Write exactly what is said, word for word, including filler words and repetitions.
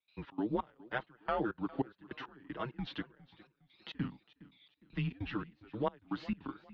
For a while after Howard requested a trade on Instagram. two. The injury is wide receiver